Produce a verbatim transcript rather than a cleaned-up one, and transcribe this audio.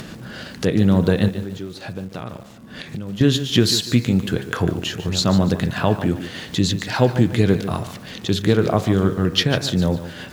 that, you know, the individuals haven't thought of. You know, just just speaking to a coach or someone that can help you, just help you get it off. Just get it off your, your chest, you know.